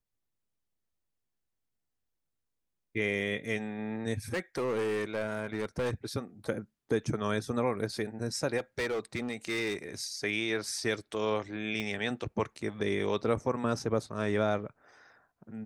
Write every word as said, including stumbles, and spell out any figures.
Que en efecto, eh, la libertad de expresión, o sea, de hecho, no es un error, es necesaria, pero tiene que seguir ciertos lineamientos porque de otra forma se pasan a llevar